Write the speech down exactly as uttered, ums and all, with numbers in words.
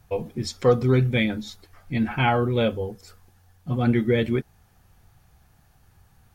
is further advanced in higher levels of undergraduate